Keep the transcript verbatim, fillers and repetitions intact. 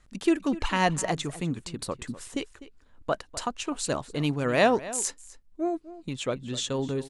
The cuticle pads at your fingertips are too thick, but touch yourself anywhere else. He shrugged his shoulders.